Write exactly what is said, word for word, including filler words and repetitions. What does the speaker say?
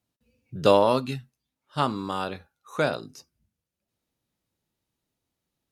Dag Hammarskjöld.